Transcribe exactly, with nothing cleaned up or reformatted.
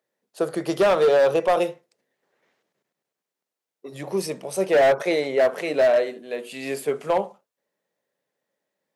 Sauf que quelqu'un avait euh, réparé. Et du coup, c'est pour ça qu'après, après, il a, il a utilisé ce plan.